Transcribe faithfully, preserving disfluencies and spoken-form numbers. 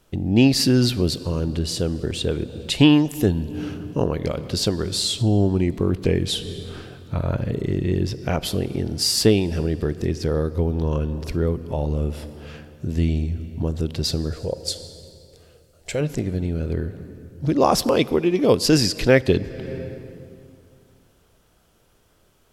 niece's was on December seventeenth, and oh my god, December has so many birthdays. Uh, it is absolutely insane how many birthdays there are going on throughout all of the month of December. Well, it's, I'm trying to think of any other. We lost Mike. Where did he go? It says he's connected.